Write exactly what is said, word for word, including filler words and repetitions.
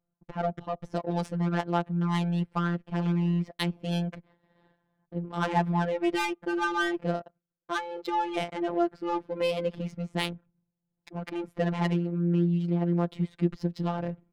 Battle Pups are awesome. They're at like ninety-five calories, I think. I have one every day because I like it. I enjoy it and it works well for me and it keeps me sane. Okay, instead of having me usually having my two scoops of gelato.